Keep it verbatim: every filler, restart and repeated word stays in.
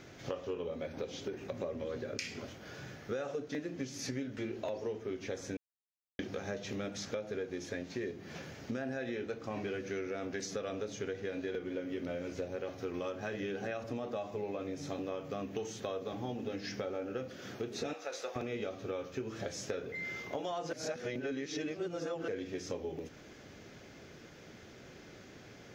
prokurorluq əməkdaşlığı aparmağa gəlsinlər. Və yaxud gedib bir sivil bir Avropa ölkəsində həkimə, psixiatrə desən ki, mən hər yerdə kamera görürəm, restoranda çörək yeyəndə elə biləm yeməyimə zəhər atırlar, hər yer, həyatıma daxil olan insanlardan, dostlardan, hamıdan şübhələnirəm və səni xəstəxanaya yatırar ki, bu xəstədir. Amma azər səhvində eləyir, eləyir, hesab olun.